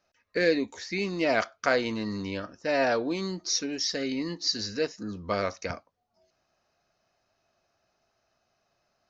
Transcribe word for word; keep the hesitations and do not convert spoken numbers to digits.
Arekti n yiεeqqayen-nni ttɛawin-tt srusayen-tt sdat lberka.